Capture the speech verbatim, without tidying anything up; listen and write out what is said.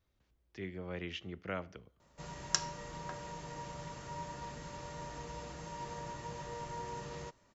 Ты говоришь неправду.